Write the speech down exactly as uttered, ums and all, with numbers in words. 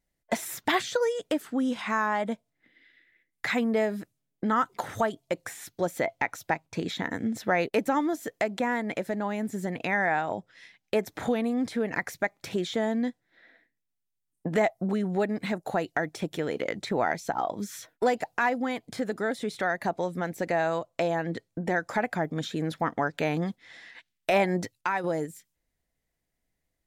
especially if we had kind of not quite explicit expectations, right? It's almost, again, if annoyance is an arrow, it's pointing to an expectation that we wouldn't have quite articulated to ourselves. Like, I went to the grocery store a couple of months ago and their credit card machines weren't working. And I was